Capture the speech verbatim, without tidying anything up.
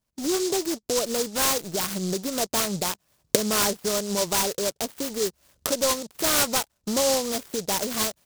ꯌꯨꯝꯗꯒꯤ ꯄꯣꯠ ꯂꯩꯕ ꯌꯥꯍꯟꯕꯒꯤ ꯃꯇꯥꯡꯗ ꯑꯦꯃꯥꯖꯣꯟ ꯃꯣꯕꯥꯏꯜ ꯑꯦꯞ ꯑꯁꯤꯒꯤ ꯈꯨꯗꯣꯡꯆꯥꯕ ꯃꯑꯣꯡ ꯑꯁꯤꯗ ꯑꯩꯍꯥꯛ